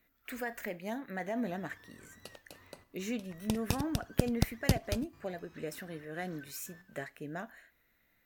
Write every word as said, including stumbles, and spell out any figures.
Tout va très bien, madame la marquise. Jeudi dix novembre, quelle ne fut pas la panique pour la population riveraine du site d'Arkema